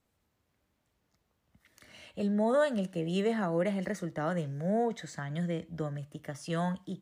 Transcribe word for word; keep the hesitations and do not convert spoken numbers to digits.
El modo en el que vives ahora es el resultado de muchos años de domesticación y